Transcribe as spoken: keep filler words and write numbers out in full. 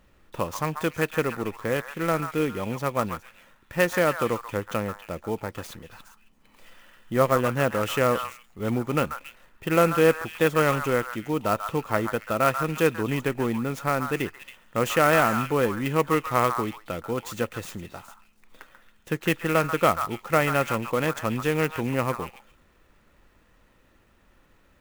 상트페테르부르크의 핀란드 영사관을 폐쇄하도록 결정했다고 밝혔습니다. 이와 관련해 러시아 외무부는 핀란드의 북대서양조약기구 나토 가입에 따라 현재 논의되고 있는 사안들이 러시아의 안보에 위협을 가하고 있다고 지적했습니다. 특히 핀란드가 우크라이나 정권의 전쟁을 독려하고